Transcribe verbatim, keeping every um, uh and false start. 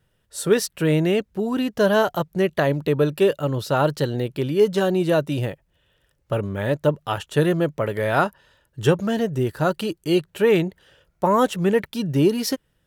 Swiss ट्रेनें पूरी तरह अपने टाइमटेबल के अनुसार चलने के लिए जानी जाती हैं, पर मैं तब आश्चर्य में पड़ गया जब मैंने देखा कि एक ट्रेन पाँच मिनट की देरी से